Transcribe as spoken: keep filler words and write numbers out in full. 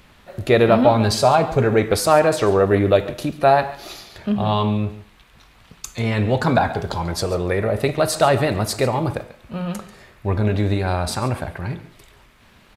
get it mm-hmm. up on the side, put it right beside us or wherever you like to keep that. Mm-hmm. Um, and we'll come back to the comments a little later. I think let's dive in. Let's get on with it. Mm-hmm. We're going to do the uh, sound effect, right?